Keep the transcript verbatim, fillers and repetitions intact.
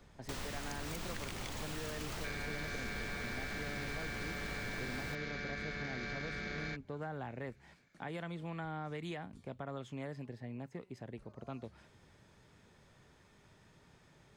Assisteranno al metro porque se ha expandido el kilómetro en el Baltic, y además hay retrasos generalizados en toda la red. Hay ahora mismo una avería que ha parado las unidades entre San Ignacio y Sarrico, por tanto,